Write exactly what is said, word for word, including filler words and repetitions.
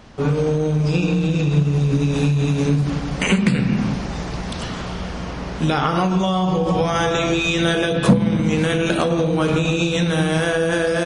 لعن الله الظالمين لكم من الأولين